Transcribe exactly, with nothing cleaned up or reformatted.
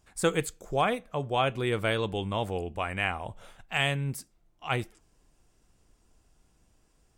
So it's quite a widely available novel by now, and I